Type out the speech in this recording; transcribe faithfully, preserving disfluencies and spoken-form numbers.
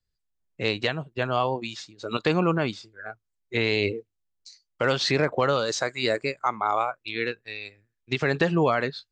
Eh, ya no, ya no hago bici, o sea, no tengo una bici, ¿verdad? Eh, pero sí recuerdo de esa actividad que amaba ir eh, diferentes lugares.